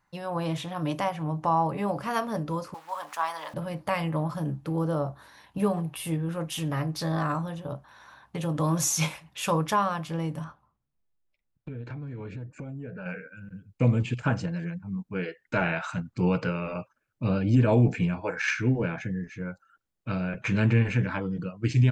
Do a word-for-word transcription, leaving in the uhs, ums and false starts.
因为我也身上没带什么包，因为我看他们很多徒步很专业的人都会带那种很多的用具，比如说指南针啊，或者那种东西，手杖啊之类的。对，他们有一些专业的人，专门去探险的人，他们会带很多的呃医疗物品啊，或者食物呀、甚至是呃指南针，甚至还有那个卫星电